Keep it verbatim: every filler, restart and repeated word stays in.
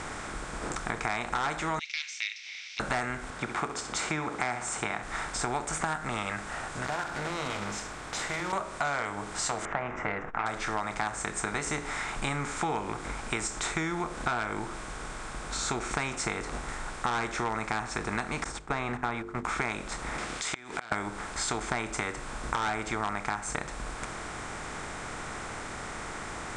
Okay, iduronic acid, but then you put two S here. So what does that mean? That means two O sulfated iduronic acid. So this is, in full, is two O sulfated iduronic acid. And let me explain how you can create two O sulfated iduronic acid.